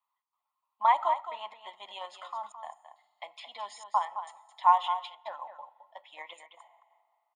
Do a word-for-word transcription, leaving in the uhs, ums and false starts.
Michael created the video's concept, and Tito's sons, Taj and Cheryl, appeared as